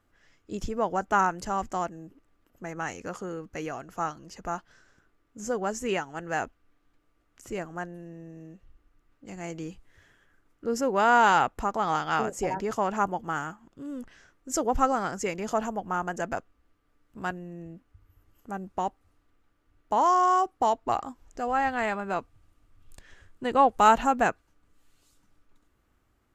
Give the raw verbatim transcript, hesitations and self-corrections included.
อีที่บอกว่าตามชอบตอนใหม่ๆก็คือไปย้อนฟังใช่ปะรู้สึกว่าเสียงมันแบบเสียงมันยังไงดีรู้สึกว่าพักหลังๆอ่ะเสียงที่เขาทำออกมาอืมรู้สึกว่าพักหลังๆเสียงที่เขาทำออกมามันจะแบบมันมันป๊อปป๊อปป๊อปอ่ะจะว่ายังไงอ่ะมันแบบนึกออกปะถ้าแบบ